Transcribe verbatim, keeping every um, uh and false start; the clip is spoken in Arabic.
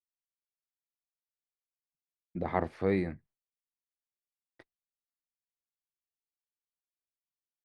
ده حرفيا.